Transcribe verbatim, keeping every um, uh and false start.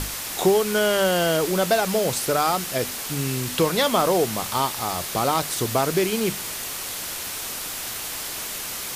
con una bella mostra. Eh, mh, torniamo a Roma, a, a Palazzo Barberini,